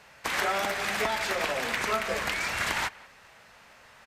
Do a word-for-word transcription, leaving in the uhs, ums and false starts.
John Gacho, trumpet.